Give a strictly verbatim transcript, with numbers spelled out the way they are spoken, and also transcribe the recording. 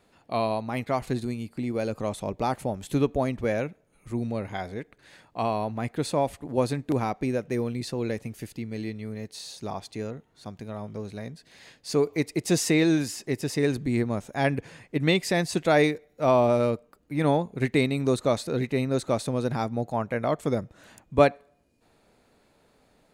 uh, Minecraft is doing equally well across all platforms, to the point where, rumor has it, uh, Microsoft wasn't too happy that they only sold, I think, fifty million units last year, something around those lines. So it's it's a sales it's a sales behemoth, and it makes sense to try, uh, you know, retaining those cost retaining those customers and have more content out for them. But